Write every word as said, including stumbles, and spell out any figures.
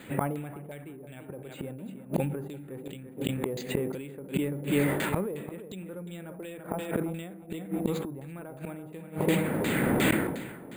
પાણીમાંથી કાઢી અને આપણે પછી એનું કોમ્પ્રેસિવ ટેસ્ટિંગ ટેસ્ટ છે કરી શકીએ. હવે ટેસ્ટિંગ દરમિયાન આપણે ખાસ કરીને એક વસ્તુ ધ્યાનમાં રાખવાની છે.